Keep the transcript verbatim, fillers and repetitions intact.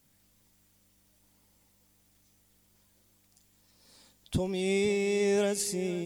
تو میرسی